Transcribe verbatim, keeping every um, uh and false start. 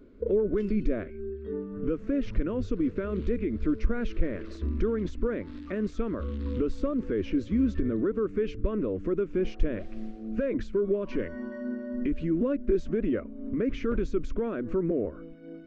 or windy day. The fish can also be found digging through trash cans during spring and summer. The sunfish is used in the river fish bundle for the fish tank. Thanks for watching. If you like this video, make sure to subscribe for more.